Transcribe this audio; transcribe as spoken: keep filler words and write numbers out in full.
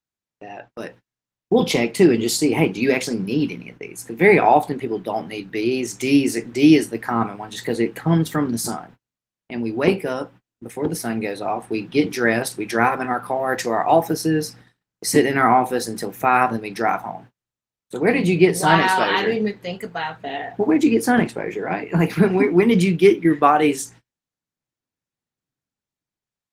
that, but we'll check too and just see, hey, do you actually need any of these? Because very often people don't need B's. D's, D is the common one just because it comes from the sun. And we wake up before the sun goes off, we get dressed, we drive in our car to our offices, we sit in our office until five, then we drive home. So where did you get sun wow, exposure? I didn't even think about that. Well, where did you get sun exposure, right? Like when, when did you get your body's